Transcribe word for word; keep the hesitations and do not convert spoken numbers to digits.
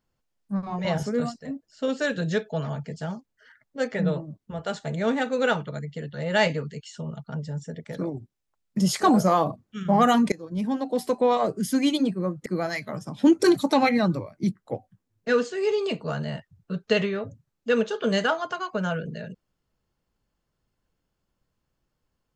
まあ目まあ、それはね。安として。そうするとじゅっこなわけじゃん。だけど、うん。まあ確かによんひゃくグラムとかできるとえらい量できそうな感じはするけど。そう。で、しかもそう。さ、わかうん。らんけど、日本のコストコは薄切り肉が売ってくがないからさ、本当に塊なんだわ、いっこ。え、薄切り肉はね、売ってるよ。でもちょっと値段が高くなるんだよね。